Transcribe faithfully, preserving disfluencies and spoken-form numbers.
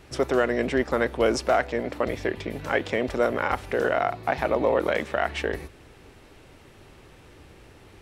With the running injury clinic was back in twenty thirteen. I came to them after uh, I had a lower leg fracture.